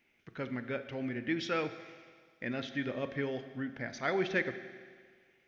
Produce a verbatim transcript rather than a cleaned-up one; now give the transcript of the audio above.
because my gut told me to do so, and let's do the uphill route pass. I always take a